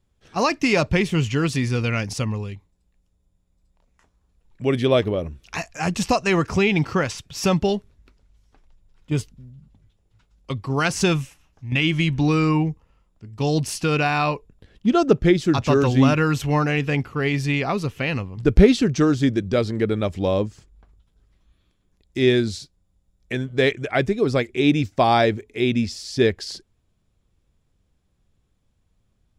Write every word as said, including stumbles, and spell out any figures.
I like the uh, Pacers jerseys the other night in Summer League. What did you like about them? I, I just thought they were clean and crisp. Simple. Just aggressive navy blue. The gold stood out. You know the Pacer jersey. I thought the letters weren't anything crazy. I was a fan of them. The Pacer jersey that doesn't get enough love is, and they, I think it was like eighty-five, eighty-six.